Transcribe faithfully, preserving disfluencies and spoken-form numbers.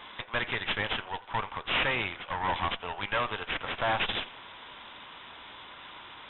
Medicaid expansion will, quote-unquote, save a rural hospital. We know that it's the fastest